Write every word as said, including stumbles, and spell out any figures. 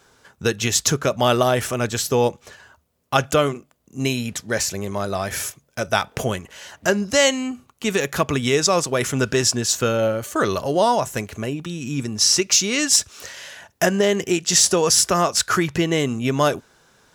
that just took up my life. And I just thought, I don't need wrestling in my life at that point. And then give it a couple of years. I was away from the business for, for a little while. I think maybe even six years. And then it just sort of starts creeping in. You might